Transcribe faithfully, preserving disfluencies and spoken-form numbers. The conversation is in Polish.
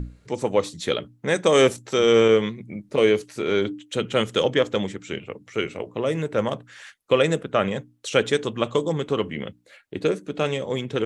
poza właścicielem. To jest, to jest częsty objaw, temu się przyjrzał. przyjrzał. Kolejny temat, kolejne pytanie, trzecie, to dla kogo my to robimy? I to jest pytanie o interes.